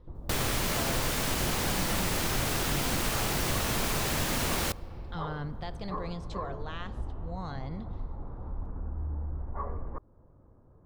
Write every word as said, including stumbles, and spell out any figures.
Um, that's going to bring us to our last one.